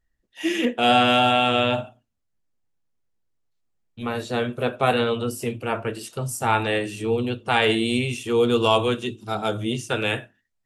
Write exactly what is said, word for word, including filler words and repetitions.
Ah, mas já me preparando assim pra, pra descansar, né? Junho tá aí, julho logo de, à à vista, né?